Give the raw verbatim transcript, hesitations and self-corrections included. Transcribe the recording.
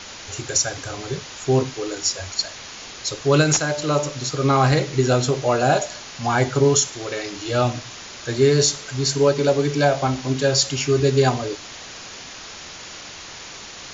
Thick sidecar मध्ये four pollen sex आहे. So pollen सॅक्सला दुसरं नाव आहे, it is also called as मायक्रोस्पोरेंजियम. तर जे आधी सुरुवातीला बघितलं आपण कोणत्या टिश्यू होते त्यामध्ये